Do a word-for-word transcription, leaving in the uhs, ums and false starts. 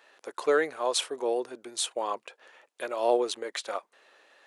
The clearinghouse for gold had been swamped, and all was mixed up.